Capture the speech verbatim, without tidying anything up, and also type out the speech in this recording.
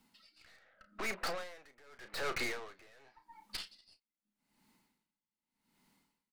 We plan to go to Tokyo again.